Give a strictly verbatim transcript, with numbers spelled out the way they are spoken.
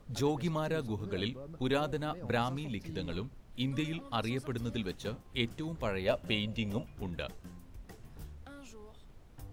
ജോഗിമാര ഗുഹകളിൽ പുരാതന ബ്രാഹ്മി ലിഖിതങ്ങളും ഇന്ത്യയിൽ അറിയപ്പെടുന്നതിൽ വെച്ച് ഏറ്റവും പഴയ പെയിന്റിംഗും ഉണ്ട്.